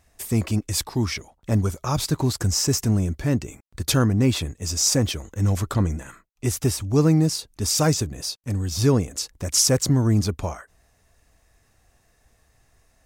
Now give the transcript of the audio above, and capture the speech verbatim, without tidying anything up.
Thinking is crucial, and with obstacles consistently impending, determination is essential in overcoming them. It's this willingness, decisiveness, and resilience that sets Marines apart.